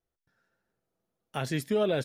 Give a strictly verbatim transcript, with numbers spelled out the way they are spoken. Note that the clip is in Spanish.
asistió a la